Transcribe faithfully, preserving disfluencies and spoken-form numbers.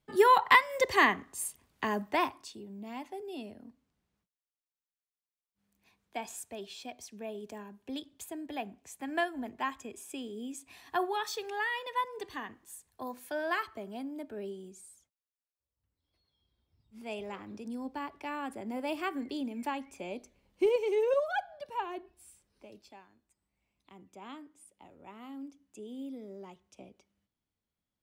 Your underpants! I'll bet you never knew. The spaceship's radar bleeps and blinks the moment that it sees a washing line of underpants all flapping in the breeze. They land in your back garden, though they haven't been invited. Underpants, they chant, and dance around delighted.